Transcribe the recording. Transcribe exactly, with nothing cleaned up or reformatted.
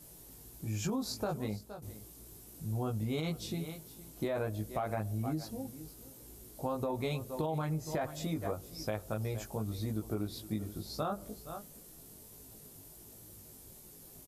justamente no ambiente que era de paganismo, quando alguém toma a iniciativa, certamente conduzido pelo Espírito Santo,